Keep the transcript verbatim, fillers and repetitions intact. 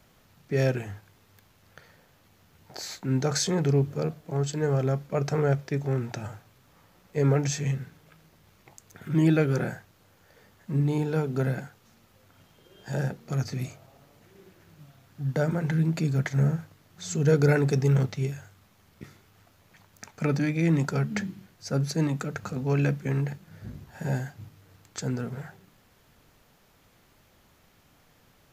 पियर दक्षिणी ध्रुव पर पहुंचने वाला प्रथम व्यक्ति कौन था? अमंडसेन। नीला ग्रह नीला ग्रह है पृथ्वी। डायमंड रिंग की घटना सूर्य ग्रहण के दिन होती है। पृथ्वी के निकट सबसे निकट खगोलीय पिंड है चंद्रमा।